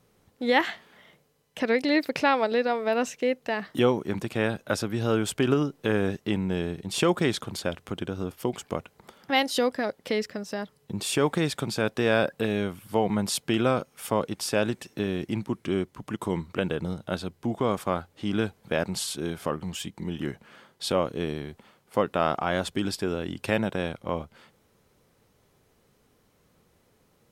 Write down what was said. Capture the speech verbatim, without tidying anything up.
Ja. Kan du ikke lige forklare mig lidt om, hvad der skete der? Jo, jamen det kan jeg. Altså, vi havde jo spillet øh, en, øh, en showcase-koncert på det, der hedder Folkspot. Hvad er en showcase-koncert? En showcase-koncert, det er, øh, hvor man spiller for et særligt øh, indbudt øh, publikum, blandt andet. Altså bookere fra hele verdens øh, folkemusikmiljø. Så øh, folk, der ejer spillesteder i Canada og